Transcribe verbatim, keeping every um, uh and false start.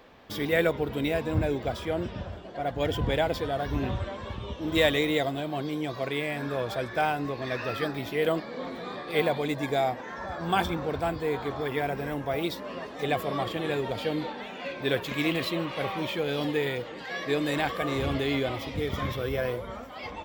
La posibilidad y la oportunidad de tener una educación para poder superarse, la verdad que un, un día de alegría cuando vemos niños corriendo, saltando, con la actuación que hicieron. Es la política más importante que puede llegar a tener un país, es la formación y la educación de los chiquilines sin perjuicio de dónde, de dónde nazcan y de dónde vivan. Así que son esos días de